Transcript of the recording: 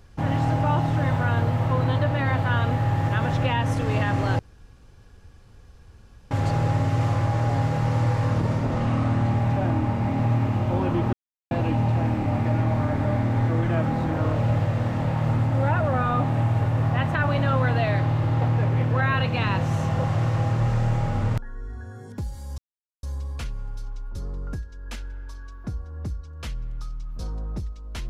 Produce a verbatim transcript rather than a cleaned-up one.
Finished the Gulfstream run, pulling into Marathon. How much gas do we have left? ten. Only because I added ten like an hour ago, so we'd have zero. Ruh-roh. That's how we know we're there. We're out of gas.